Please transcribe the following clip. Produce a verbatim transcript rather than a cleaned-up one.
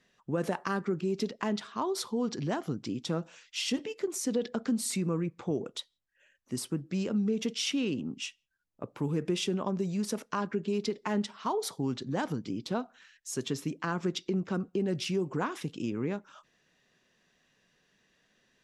whether aggregated and household-level data should be considered a consumer report. This would be a major change. A prohibition on the use of aggregated and household-level data, such as the average income in a geographic area,